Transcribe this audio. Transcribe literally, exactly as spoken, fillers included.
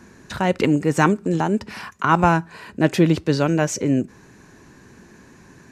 treibt im gesamten Land, aber natürlich besonders in